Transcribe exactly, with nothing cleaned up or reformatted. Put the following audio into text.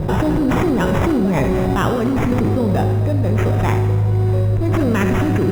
根据信仰信念把握历史主动的根本所在，尊敬马克思主